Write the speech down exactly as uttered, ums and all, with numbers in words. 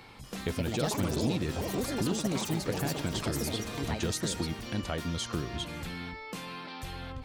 If an adjustment is needed, loosen the sweep attachment screws, adjust the sweep, and tighten the screws.